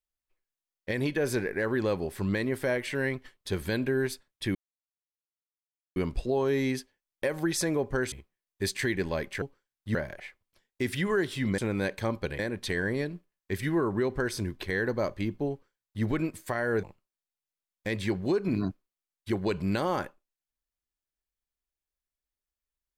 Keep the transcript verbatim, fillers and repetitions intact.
And he does it at every level, from manufacturing to vendors to employees. Every single person is treated like trash. If you were a human in that company, humanitarian, if you were a real person who cared about people, you wouldn't fire them. And you wouldn't, you would not